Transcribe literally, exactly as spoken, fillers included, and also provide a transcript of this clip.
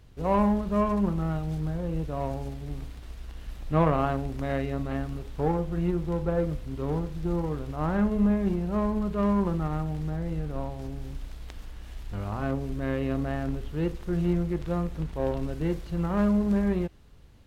Don't, don't, and I won't marry you at all. Nor I won't marry a man that's poor, for he'll go begging from door to door. And I won't marry you at all, at all, and I won't marry you at all. Nor I won't marry a man that's rich, for he'll get drunk and fall in the ditch. And I won't marry you.